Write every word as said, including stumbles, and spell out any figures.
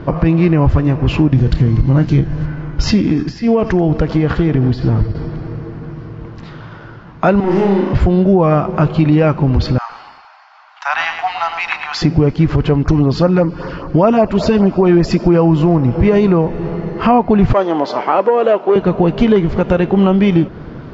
pengine wafanya kusudi katika hili. Maana si si watu wautakia khairi Muislamu. Almuhim, fungua akili yako Muislamu. Tarehe kumi na mbili ndio siku ya kifo cha Mtume sallam, wala tusemi kuwa iwe siku ya huzuni. Pia hilo hawakulifanya masahaba wala kuweka kwa kile ikifika tarehe kumi na mbili